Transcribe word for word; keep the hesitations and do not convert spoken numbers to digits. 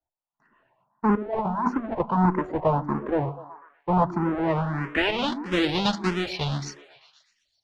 Luego es una pequeña caseta de control, una chimenea de tela y algunas provisiones.